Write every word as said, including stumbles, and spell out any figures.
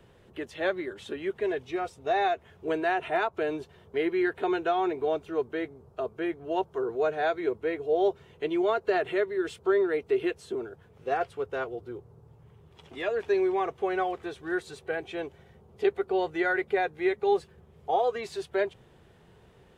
gets heavier. So you can adjust that when that happens. Maybe you're coming down and going through a big a big whoop or what have you, a big hole, and you want that heavier spring rate to hit sooner. That's what that will do. The other thing we want to point out with this rear suspension, typical of the Arctic Cat vehicles, all these suspension